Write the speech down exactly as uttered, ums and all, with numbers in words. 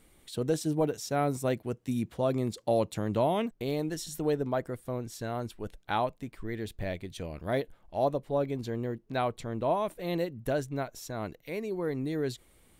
So this is what it sounds like with the plugins all turned on, and this is the way the microphone sounds without the creators package on, right? All the plugins are now turned off, and it does not sound anywhere near as